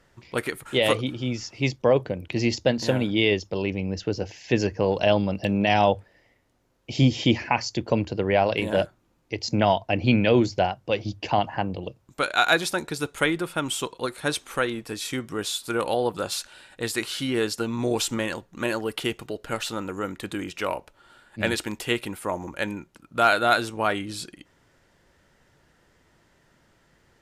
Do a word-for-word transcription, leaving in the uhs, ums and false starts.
Like it, yeah, for... he, he's he's broken because he spent so yeah. many years believing this was a physical ailment, and now he he has to come to the reality yeah. that it's not, and he knows that, but he can't handle it. But I just think because the pride of him, so like his pride, his hubris throughout all of this is that he is the most mental, mentally capable person in the room to do his job, mm. and it's been taken from him, and that that is why he's.